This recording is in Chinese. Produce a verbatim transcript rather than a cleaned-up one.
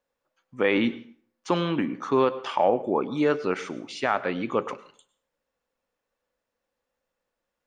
为棕榈科桃果椰子属下的一个种。